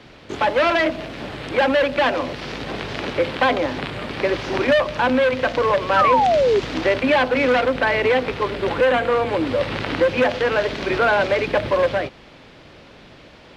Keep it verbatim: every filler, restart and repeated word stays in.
Españoles y americanos. España, que descubrió América por los mares, debía abrir la ruta aérea que condujera al Nuevo Mundo. Debía ser la descubridora de América por los aires.